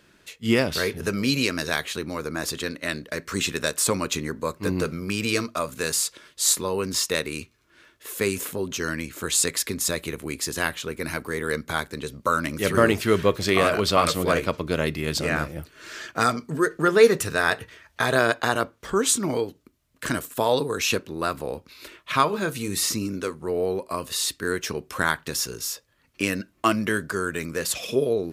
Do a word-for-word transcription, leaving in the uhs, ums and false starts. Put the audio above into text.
Yes. Right? The medium is actually more the message. And, and I appreciated that so much in your book, that mm-hmm. the medium of this slow and steady, faithful journey for six consecutive weeks is actually going to have greater impact than just burning yeah, through. Yeah, burning through a book and say, yeah, it was awesome. We got a couple good ideas on yeah. that. Yeah. Um, re- related to that, at a at a personal kind of followership level, how have you seen the role of spiritual practices in undergirding this whole